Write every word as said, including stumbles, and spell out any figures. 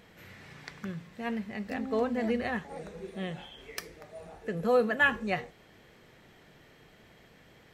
Ừ, ăn này, ăn, ăn cố thêm tí nữa à. Ừ. Từng thôi vẫn ăn nhỉ.